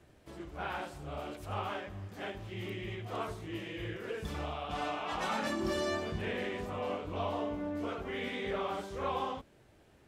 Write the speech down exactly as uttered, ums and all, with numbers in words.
To pass the time and keep our spirits high. The days are long, but we are strong.